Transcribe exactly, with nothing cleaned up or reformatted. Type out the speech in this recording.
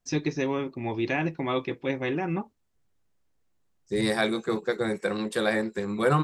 canción que se vuelve como viral, es como algo que puedes bailar, ¿no? Sí, es algo que busca conectar mucho a la gente. Bueno,